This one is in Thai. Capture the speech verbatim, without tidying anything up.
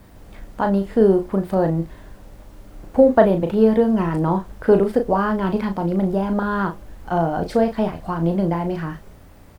ตอนนี้คือคุณเฟิร์นพุ่งประเด็นไปที่เรื่องงานเนาะคือรู้สึกว่างานที่ทำตอนนี้มันแย่มากเอ่อช่วยขยายความนิดนึงได้ไหมคะ